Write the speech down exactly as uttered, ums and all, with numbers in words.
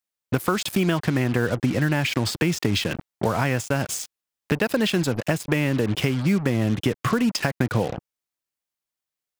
the first female commander of the International Space Station, or I S S. The definitions of S-band and Ku band get pretty technical.